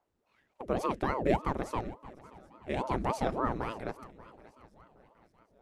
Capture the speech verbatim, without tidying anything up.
Por cierto, en beta recién. Y que empecé a jugar Minecraft.